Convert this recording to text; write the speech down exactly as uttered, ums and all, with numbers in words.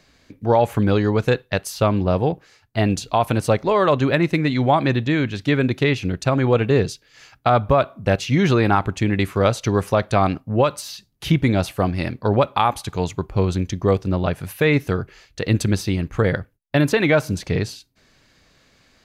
We're all familiar with it at some level. And often it's like, Lord, I'll do anything that you want me to do. Just give indication or tell me what it is. Uh, but that's usually an opportunity for us to reflect on what's keeping us from him or what obstacles we're posing to growth in the life of faith or to intimacy and prayer. And in Saint Augustine's case,